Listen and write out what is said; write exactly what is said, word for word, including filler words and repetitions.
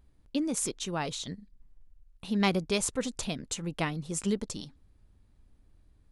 In this situation, he made a desperate attempt to regain his liberty.